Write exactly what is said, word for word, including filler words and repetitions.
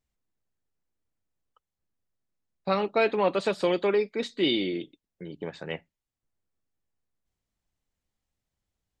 さんかいとも私はソルトレイクシティに行きましたね。